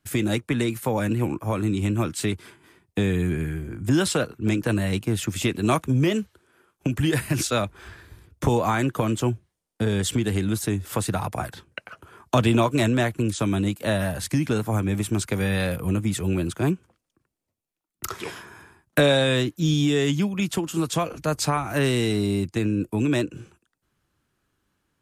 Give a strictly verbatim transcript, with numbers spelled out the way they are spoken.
finder ikke belæg for at anholde hende i henhold til øh, videresalg. Mængderne er ikke sufficiente nok, men hun bliver altså på egen konto øh, smidt af helvede til for sit arbejde. Og det er nok en anmærkning, som man ikke er skideglad for at have med, hvis man skal være undervise unge mennesker, ikke? Jo. Øh, I øh, juli to tusind og tolv, der tager øh, den unge mand